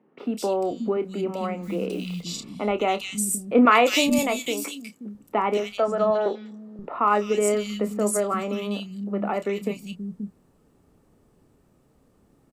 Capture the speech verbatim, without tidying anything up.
people would be more engaged. And I guess, in my opinion, I think that is the little positive, the silver lining with everything.